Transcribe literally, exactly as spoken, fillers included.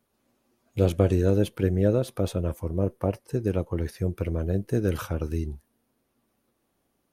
Las variedades premiadas pasan a formar parte de la colección permanente del jardín.